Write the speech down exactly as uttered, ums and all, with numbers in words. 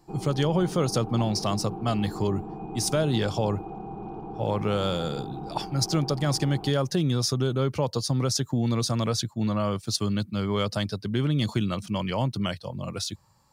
För att jag har ju föreställt mig någonstans att människor i Sverige har, har ja, men struntat ganska mycket i allting. Alltså det, det har ju pratats om restriktioner och sen har restriktionerna försvunnit nu. Och jag tänkte att det blir väl ingen skillnad för någon. Jag har inte märkt av några restriktioner.